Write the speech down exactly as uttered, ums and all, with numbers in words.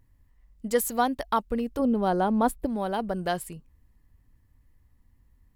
ਜਸਵੰਤ ਆਪਣੀ ਧੁਨ ਵਾਲਾ ਮਸਤ-ਮੌਲਾ ਬੰਦਾ ਸੀ.